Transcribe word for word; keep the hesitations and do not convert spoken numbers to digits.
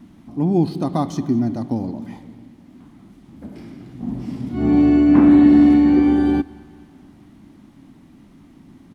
luvusta kaksikymmentäkolme.